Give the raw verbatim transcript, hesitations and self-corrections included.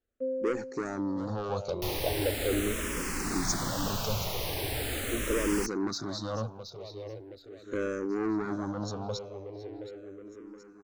بيحكي عن هو كان أحمد حلمي مسك أمريكا، وطبعا نزل مصر زيارة، وهو أول ما نزل مصر